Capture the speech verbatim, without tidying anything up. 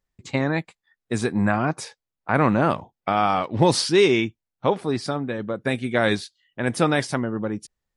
Titanic? Is it not? I don't know. Uh, we'll see. Hopefully someday. But thank you guys. And until next time, everybody.